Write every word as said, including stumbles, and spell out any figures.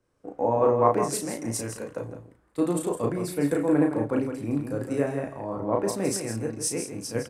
और वापस इसमें इंसर्ट करता हूँ। तो दोस्तों अभी इस फिल्टर को मैंने प्रॉपर्ली क्लीन कर दिया है और वापस मैं इसके अंदर इसे इंसर्ट